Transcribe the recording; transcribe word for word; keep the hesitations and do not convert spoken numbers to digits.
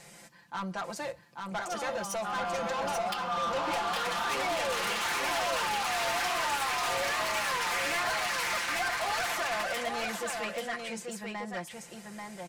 Um, that was it. Um, back together. So thank you, Donna. Also in the news this week is actress Eva Mendes.